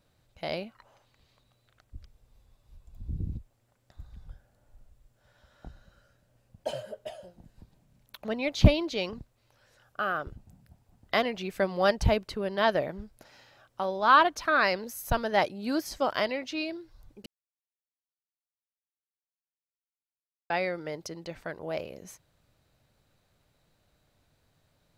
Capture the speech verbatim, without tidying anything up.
Okay. When you're changing um, energy from one type to another, a lot of times some of that useful energy environment in different ways.